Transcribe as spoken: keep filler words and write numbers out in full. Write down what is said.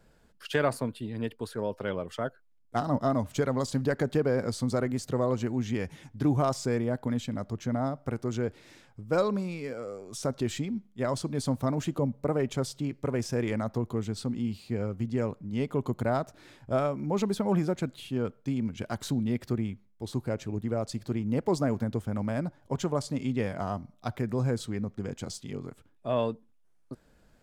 Včera som ti hneď posielal trailer však. Áno, áno. Včera vlastne vďaka tebe som zaregistroval, že už je druhá séria konečne natočená, pretože veľmi sa teším. Ja osobne som fanúšikom prvej časti, prvej série natoľko, že som ich videl niekoľkokrát. Možno by sme mohli začať tým, že ak sú niektorí poslucháči, diváci, ktorí nepoznajú tento fenomén, o čo vlastne ide a aké dlhé sú jednotlivé časti, Jozef? Uh...